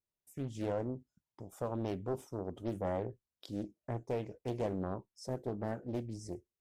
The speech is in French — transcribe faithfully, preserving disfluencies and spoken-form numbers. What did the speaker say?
fusionnent pour former Beaufour-Druval qui intègre également Saint-Aubin-lès-Bizet.